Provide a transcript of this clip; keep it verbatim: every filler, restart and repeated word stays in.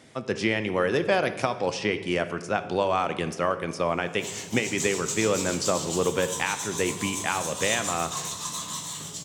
month of January, they've had a couple shaky efforts. That blowout against Arkansas, and I think maybe they were feeling themselves a little bit after they beat Alabama.